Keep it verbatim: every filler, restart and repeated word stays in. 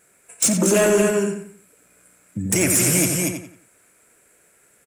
qui bral dévié.